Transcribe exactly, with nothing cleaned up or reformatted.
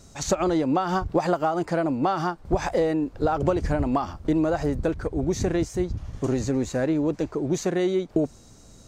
wax soconaya maaha wax la qaadan karana maaha wax een la aqbali karana maaha in madaxdii dalka ugu sareysay oo ra'iisul wasaarihii wadanka ugu sareeyay